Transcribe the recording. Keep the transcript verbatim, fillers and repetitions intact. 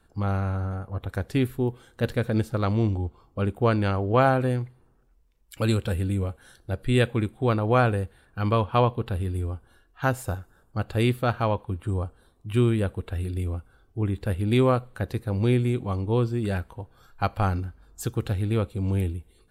ma watakatifu katika kanisa la Mungu walikuwa na wale waliotahiliwa na pia kulikuwa na wale ambao hawakutahiliwa. Hasa mataifa hawakujua juu ya kutahiliwa. Ulitahiliwa katika mwili wa ngozi yako? Hapana, sikutahiliwa kimwili.